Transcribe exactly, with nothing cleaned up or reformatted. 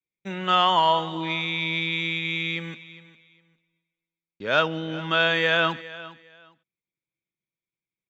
عظيم يوم يقوم